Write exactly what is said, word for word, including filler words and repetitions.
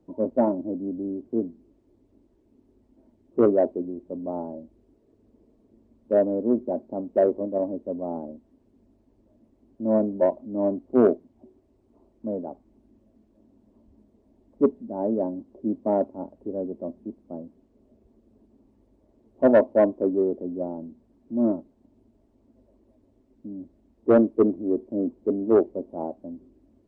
ก็สร้างให้ดีๆขึ้นเพื่ออยากจะอยู่สบายแต่ไม่รู้จักทำใจของเราให้สบายนอนเบาะนอนฟูกไม่หลับคิดหลายอย่างทีปาฐะที่เราจะต้องคิดไปเพราะว่าความทะเยอทะยานมากจนเป็นเหตุให้เป็นโรคประสาทกัน